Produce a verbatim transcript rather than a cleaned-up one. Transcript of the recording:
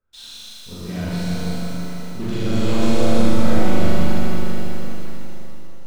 was the answer. Would you have